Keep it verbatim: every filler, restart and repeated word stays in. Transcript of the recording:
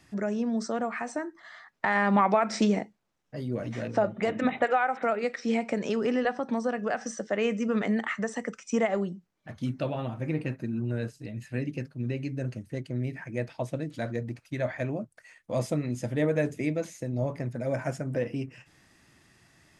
ابراهيم وساره وحسن آه مع بعض فيها. ايوه ايوه ايوه. فبجد محتاجه اعرف رايك فيها كان ايه، وايه اللي لفت نظرك بقى في السفريه دي بما ان احداثها كانت كتيره قوي. اكيد طبعا، على فكره كانت ال- يعني السفريه دي كانت كوميديه جدا، وكان فيها كميه حاجات حصلت لا بجد كتيره وحلوه. واصلا السفريه بدات في ايه، بس ان هو كان في الاول حسن بقى ايه،